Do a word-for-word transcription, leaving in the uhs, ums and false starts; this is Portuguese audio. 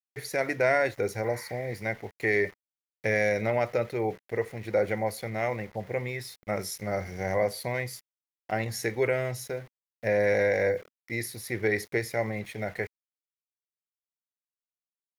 superficialidade das relações, né? Porque é, não há tanto profundidade emocional nem compromisso nas, nas relações, a insegurança, é, isso se vê especialmente na questão